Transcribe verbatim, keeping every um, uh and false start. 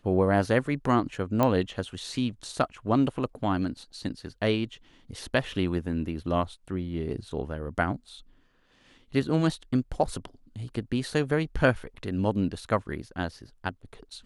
For whereas every branch of knowledge has received such wonderful acquirements since its age, especially within these last three years or thereabouts, it is almost impossible he could be so very perfect in modern discoveries as his advocates.